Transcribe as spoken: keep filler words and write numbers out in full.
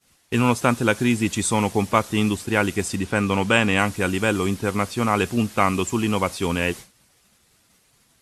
E nonostante la crisi ci sono comparti industriali che si difendono bene anche a livello internazionale puntando sull'innovazione